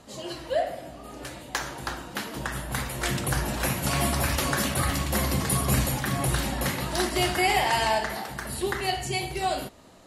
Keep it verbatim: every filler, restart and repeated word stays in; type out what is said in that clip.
Bu жерде супер чемпион